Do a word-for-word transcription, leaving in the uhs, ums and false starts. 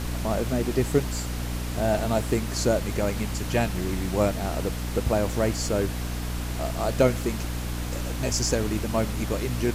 might have made a difference. Uh, and I think certainly going into January we weren't out of the, the playoff race, so uh, I don't think necessarily the moment he got injured